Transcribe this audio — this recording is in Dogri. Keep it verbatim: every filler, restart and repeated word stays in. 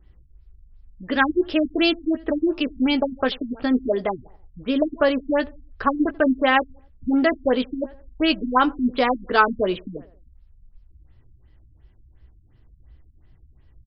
ग्राम खेतरे च त्रौं किस्में दा प्रशासन चलदा है, जिला परिषद, खंड पंचायत, खंडत परिषद ते ग्राम पंचायत ग्राम परिषद।